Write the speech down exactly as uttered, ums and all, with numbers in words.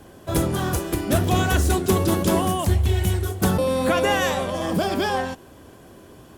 Meu coração tum, tum, tum. Cadê? Vem, vem.